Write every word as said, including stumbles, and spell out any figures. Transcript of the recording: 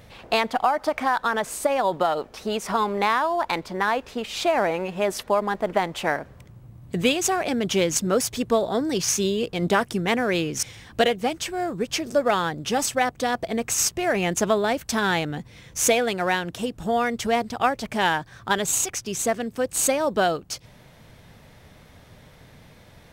Antarctica on a sailboat. He's home now, and tonight he's sharing his four-month adventure. These are images most people only see in documentaries, but adventurer Richard Leron just wrapped up an experience of a lifetime, sailing around Cape Horn to Antarctica on a sixty-seven foot sailboat.